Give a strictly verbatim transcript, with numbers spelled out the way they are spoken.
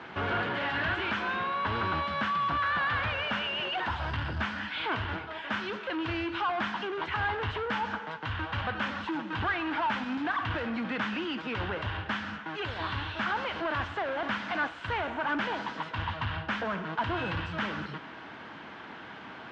You can leave her anytime that you want, but don't you bring her nothing you didn't leave here with. Yeah, I meant what I said, and I said what I meant. Or in other words, baby,